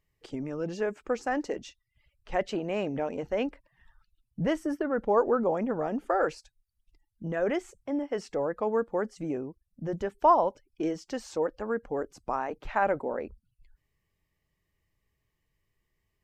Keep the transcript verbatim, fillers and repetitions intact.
Cumulative percentage. Catchy name, don't you think? This is the report we're going to run first. Notice in the historical reports view, the default is to sort the reports by category.